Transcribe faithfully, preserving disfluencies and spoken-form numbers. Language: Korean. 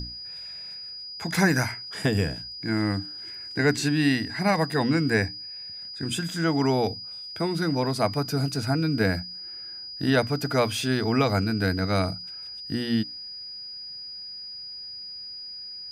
폭탄이다. 예. 어, 내가 집이 하나밖에 없는데 지금 실질적으로 평생 벌어서 아파트 한 채 샀는데 이 아파트 값이 올라갔는데 내가 이